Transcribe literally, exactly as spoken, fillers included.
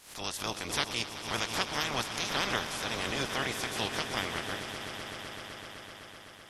Louisville, Kentucky, where the cut line was eight under, setting a new thirty-six hole cut line record.